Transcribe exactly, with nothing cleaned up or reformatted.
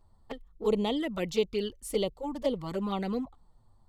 ஒரு நல்ல பட்ஜெட்டில் சில கூடுதல் வருமானமும்